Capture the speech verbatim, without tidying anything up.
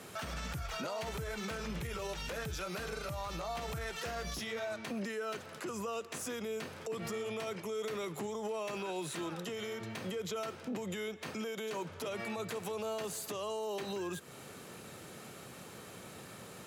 Nave men bilo bejamerra nave terciye diğer kızlar senin o tırnaklarına kurban olsun. Gelir geçer bugünleri, yok takma kafana hasta olur.